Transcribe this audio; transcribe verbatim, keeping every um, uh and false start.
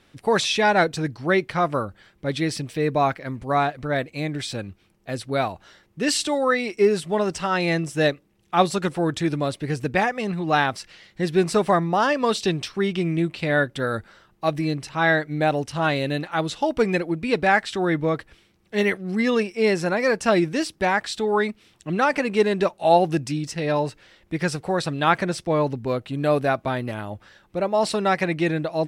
Of course, shout out to the great cover by Jason Fabok and Brad Anderson as well. This story is one of the tie-ins that I was looking forward to the most because the Batman Who Laughs has been so far my most intriguing new character of the entire Metal tie-in, and I was hoping that it would be a backstory book, and it really is. And I got to tell you, this backstory, I'm not going to get into all the details because, of course, I'm not going to spoil the book. You know that by now. But I'm also not going to get into all